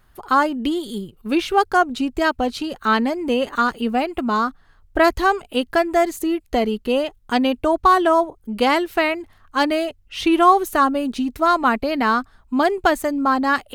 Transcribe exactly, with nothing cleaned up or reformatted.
FIDE વિશ્વ cup જીત્યા પછી આનંદે આ ઇવેન્ટમાં પ્રથમ એકંદર સીડ તરીકે અને ટોપાલોવ, ગેલફેન્ડ અને શિરોવ સામે જીતવા માટેના મનપસંદમાંના